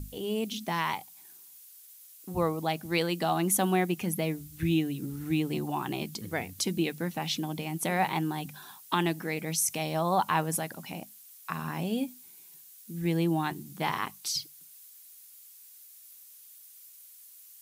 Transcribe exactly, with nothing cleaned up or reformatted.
age that were like really going somewhere because they really, really wanted right. to be a professional dancer. And like on a greater scale, I was like, okay, I really want that